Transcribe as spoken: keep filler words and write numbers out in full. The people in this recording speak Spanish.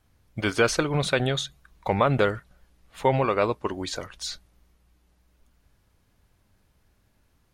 Desde hace algunos años, Commander fue homologado por Wizards.